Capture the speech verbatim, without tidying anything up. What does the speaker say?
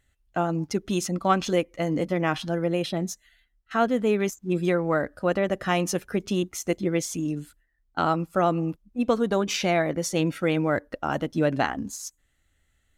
um, to peace and conflict and international relations. How do they receive your work? What are the kinds of critiques that you receive um, from people who don't share the same framework uh, that you advance?